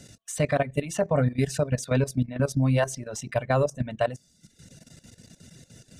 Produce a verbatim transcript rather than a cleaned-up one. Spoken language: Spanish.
Se caracteriza por vivir sobre suelos mineros muy ácidos y cargados de metales.